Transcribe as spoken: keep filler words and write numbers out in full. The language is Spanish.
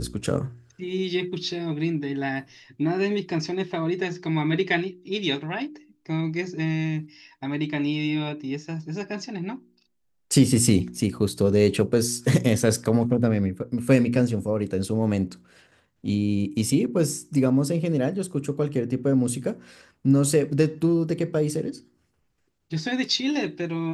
¿Escuchado? Sí, yo he escuchado Green Day. La, una de mis canciones favoritas es como American I- Idiot, ¿right? Como que es eh, American Idiot y esas, esas canciones, ¿no? Sí, sí, sí, sí, justo. De hecho, pues esa es como que también mi- fue, fue mi canción favorita en su momento. Y, y sí, pues digamos en general yo escucho cualquier tipo de música. No sé, ¿de tú de qué país eres? Yo soy de Chile, pero